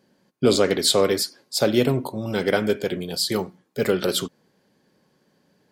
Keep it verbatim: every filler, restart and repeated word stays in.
Los agresores salieron con una gran determinación, pero el resultado